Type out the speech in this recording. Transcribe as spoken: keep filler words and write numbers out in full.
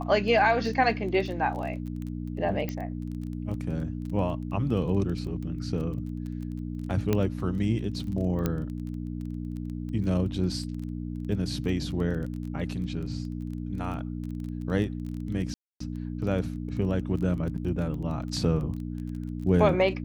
Like, you know, I was just kind of conditioned that way. If that makes sense. Okay. Well, I'm the older sibling, so I feel like for me, it's more, you know, just in a space where I can just not, right? Makes, because I feel like with them, I do that a lot. So, with, what, make